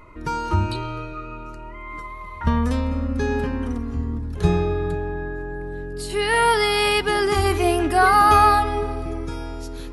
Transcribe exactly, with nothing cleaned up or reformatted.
Truly believing God